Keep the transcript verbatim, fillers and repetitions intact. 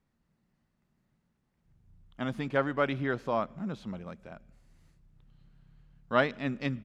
And I think everybody here thought, I know somebody like that. Right? And, and